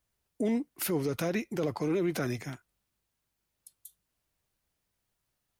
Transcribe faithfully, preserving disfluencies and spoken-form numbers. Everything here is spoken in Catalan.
un feudatari de la corona britànica.